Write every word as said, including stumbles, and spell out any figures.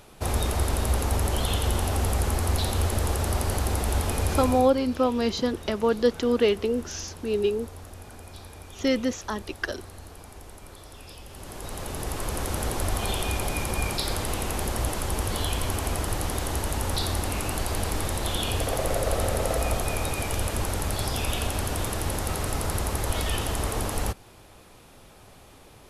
For more information about the two ratings meaning, see this article.